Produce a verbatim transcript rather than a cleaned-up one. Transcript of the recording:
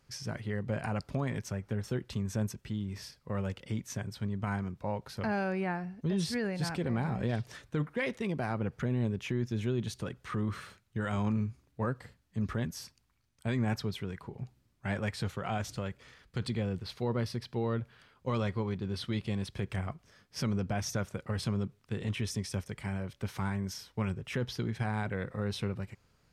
out here, but at a point it's like they're thirteen cents a piece or like eight cents when you buy them in bulk. So oh yeah, it's just, really just not get them out. Much. Yeah, the great thing about having a printer and the truth is really just to like proof your own work in prints. I think that's what's really cool, right? Like, so for us to like put together this four by six board, or like what we did this weekend is pick out some of the best stuff that, or some of the, the interesting stuff that kind of defines one of the trips that we've had, or, or is sort of like a